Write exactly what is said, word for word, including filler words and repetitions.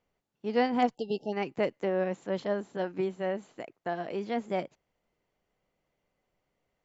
You don't have to be connected to social services sector. It's just that